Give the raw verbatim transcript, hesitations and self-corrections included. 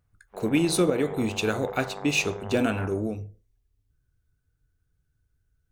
kuba eizooba ry'okwijukiraho Archbishop Janan Luwum